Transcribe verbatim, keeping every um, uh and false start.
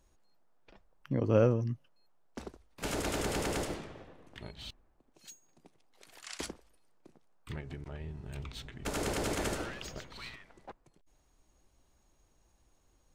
He was heaven. Nice. Maybe main and squeeze. Nice.